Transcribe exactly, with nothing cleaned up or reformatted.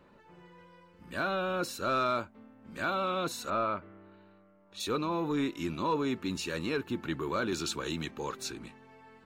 Мясо! Мясо! Все новые и новые пенсионерки прибывали за своими порциями.